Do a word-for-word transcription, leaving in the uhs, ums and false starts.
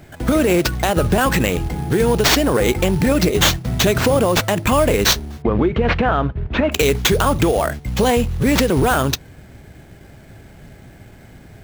Put it at the balcony. View the scenery and beauties. Take photos at parties. When weekends come, take it to outdoor. Play, visit around,